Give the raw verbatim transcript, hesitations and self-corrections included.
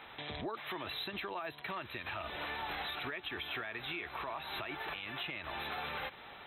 Work from a centralized content hub. Stretch your strategy across sites and channels.